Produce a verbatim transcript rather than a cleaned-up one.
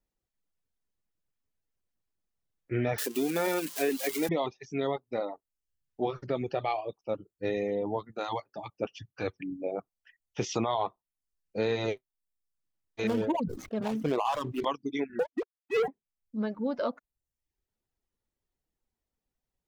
مخدومة الأجنبي، أو تحس إن هي واخدة واخدة متابعة أكتر، آه، واخدة وقت أكتر في في ال- في الصناعة. آه، آه، مجهود كمان. الموسم العربي برضو ليهم. مجهود اكتر.